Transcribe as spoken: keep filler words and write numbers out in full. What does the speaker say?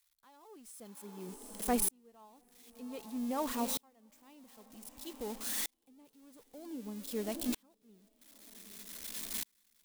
I always send for you if I see you at all, and yet you know how hard I'm trying to help these people, and that you are the only one here that can help me.